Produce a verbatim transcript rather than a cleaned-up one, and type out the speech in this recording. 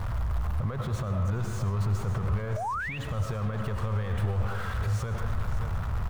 un mètre soixante-dix, tu vois, ça c'est à peu près six pieds, je pense que c'est un mètre quatre-vingt-trois. Ce serait